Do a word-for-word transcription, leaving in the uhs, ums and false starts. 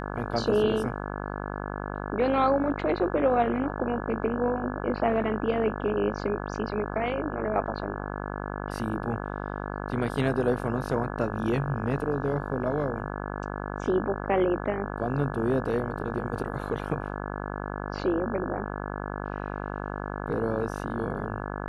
Me encanta hacer Sí, eso. yo no hago mucho eso, pero al menos como que tengo esa garantía de que se- si se me cae no le va a pasar nada. Sí, pues. Imagínate, el iPhone once aguanta diez metros debajo del agua, weón. Sí, pues caleta, ¿Cuándo en tu vida te vas a meter diez metros bajo el agua? sí, es verdad. Pero sí, weón.